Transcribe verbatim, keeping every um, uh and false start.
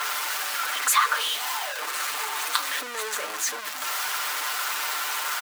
Exactly. Who knows the answer?